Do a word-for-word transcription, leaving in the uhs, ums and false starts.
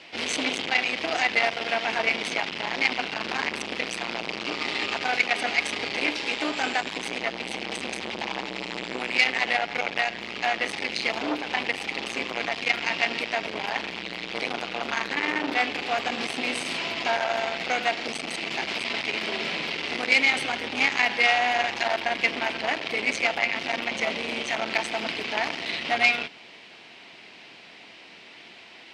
Di sini plan itu ada beberapa hal yang disiapkan. Yang pertama, eksekutif summary atau ringkasan eksekutif itu tentang visi dan misi bisnis kita. Kemudian ada produk uh, description tentang deskripsi produk yang akan kita buat. Jadi untuk kelemahan dan kekuatan bisnis uh, produk bisnis kita seperti itu. Kemudian yang selanjutnya ada uh, target market. Jadi siapa yang akan menjadi calon customer kita dan yang